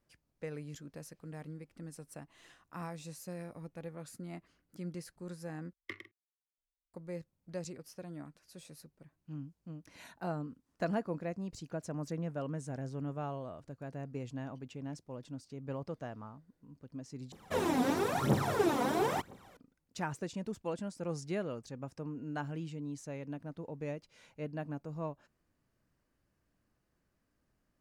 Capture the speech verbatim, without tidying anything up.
pilířů té sekundární viktimizace a že se ho tady vlastně tím diskurzem jakoby daří odstraňovat, což je super. Hmm, hmm. Um, tenhle konkrétní příklad samozřejmě velmi zarezonoval v takové té běžné, obyčejné společnosti. Bylo to téma, pojďme si říct. Částečně tu společnost rozdělil, třeba v tom nahlížení se jednak na tu oběť, jednak na toho